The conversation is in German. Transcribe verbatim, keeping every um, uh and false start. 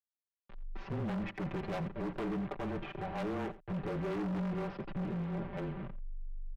Seaman studierte am Oberlin College, Ohio und der Yale University in New Haven.